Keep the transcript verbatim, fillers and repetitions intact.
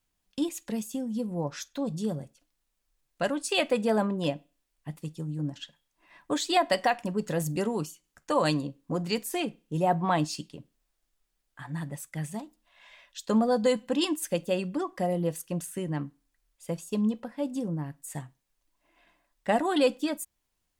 и спросил его, что делать. «Поручи это дело мне», – ответил юноша. «Уж я-то как-нибудь разберусь, кто они, мудрецы или обманщики». А надо сказать, что молодой принц, хотя и был королевским сыном, совсем не походил на отца. Король-отец